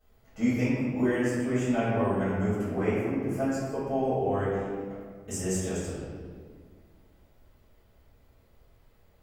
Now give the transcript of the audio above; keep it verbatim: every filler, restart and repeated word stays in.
Do you think we're in a situation now where we're going to move away from defensive football, or is this just a